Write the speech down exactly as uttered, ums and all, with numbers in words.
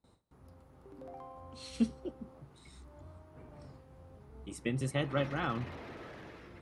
He spins his head right round.